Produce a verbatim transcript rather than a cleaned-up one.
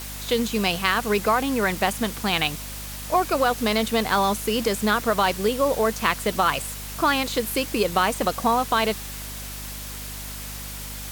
questions you may have regarding your investment planning. Orca Wealth Management, L L C does not provide legal or tax advice. Clients should seek the advice of a qualified attorney.